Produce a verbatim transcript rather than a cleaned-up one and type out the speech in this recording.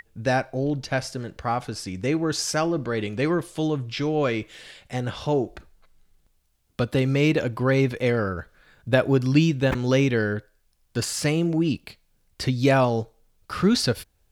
that Old Testament prophecy. They were celebrating. They were full of joy and hope. But they made a grave error that would lead them later, the same week, to yell, "Crucify."